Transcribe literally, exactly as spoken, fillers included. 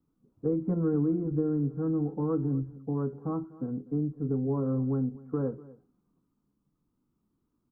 They can release their internal organs or a toxin into the water when stressed.